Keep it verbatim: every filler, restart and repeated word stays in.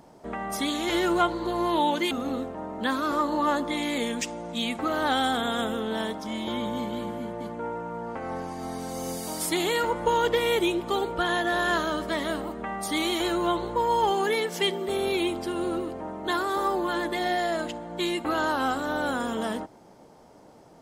Teu amor não há Deus igual a ti. Seu poder incomparável, seu amor infinito, não há Deus igual a ti.